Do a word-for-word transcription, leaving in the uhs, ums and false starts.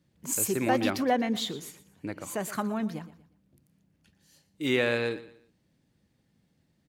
Ça, c'est, c'est pas du tout la même chose. D'accord. Ça sera moins bien. Et euh,